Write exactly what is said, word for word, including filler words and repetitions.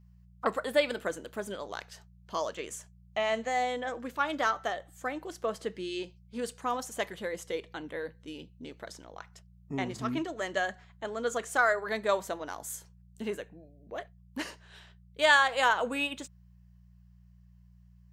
Or, it's not even the president, the president-elect. Apologies. And then we find out that Frank was supposed to be, he was promised the Secretary of State under the new president-elect. Mm-hmm. And he's talking to Linda, and Linda's like, sorry, we're going to go with someone else. And he's like, what? yeah, yeah, we just...